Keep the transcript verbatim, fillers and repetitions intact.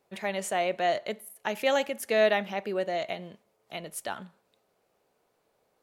I'm trying to say, but it's, I feel like it's good. I'm happy with it, and, and it's done.